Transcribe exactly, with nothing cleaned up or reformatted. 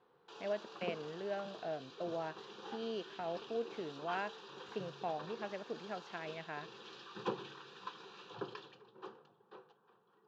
ไม่ว่าจะเป็นเรื่อง เอ่อ ตัวที่เขาพูดถึงว่า สิ่งของที่เขาใช้ วัตถุที่เขาใช้นะคะ